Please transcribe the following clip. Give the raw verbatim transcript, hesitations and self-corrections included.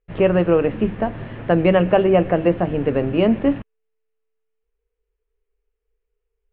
izquierda y progresista, también alcaldes y alcaldesas independientes.